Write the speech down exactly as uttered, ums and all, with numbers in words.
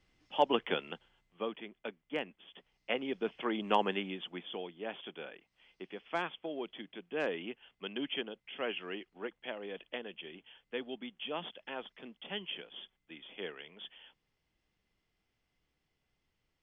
Republican voting against any of the three nominees we saw yesterday. If you fast forward to today, Mnuchin at Treasury, Rick Perry at Energy, they will be just as contentious, these hearings,